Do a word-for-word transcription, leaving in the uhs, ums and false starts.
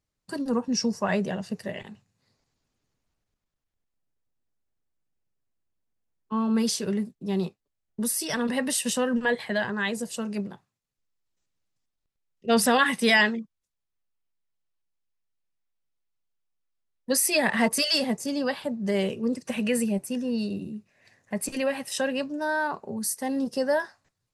ممكن نروح نشوفه عادي على فكرة يعني. اه ماشي، قولي يعني. بصي انا ما بحبش فشار الملح ده، انا عايزة فشار جبنة لو سمحت يعني. بصي هاتيلي هاتيلي واحد، آه، وانت بتحجزي هاتيلي هاتيلي واحد فشار جبنة، واستني كده.